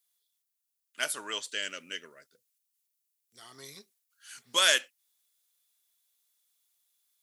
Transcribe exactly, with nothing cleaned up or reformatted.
That's a real stand-up nigga right there. Know what I mean? But